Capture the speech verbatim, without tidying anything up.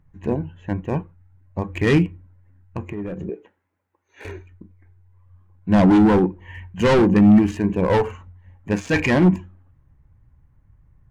Center, center. Okay, okay, that's good. Now we will draw the new center of the second